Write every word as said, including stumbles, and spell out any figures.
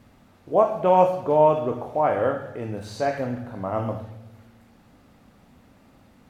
What doth God require in the second commandment?